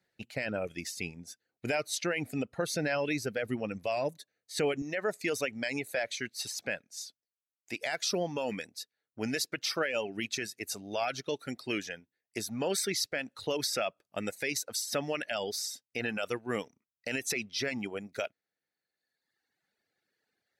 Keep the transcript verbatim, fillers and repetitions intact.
you can out of these scenes without straying from the personalities of everyone involved, so it never feels like manufactured suspense. The actual moment when this betrayal reaches its logical conclusion is mostly spent close up on the face of someone else in another room, and it's a genuine gut.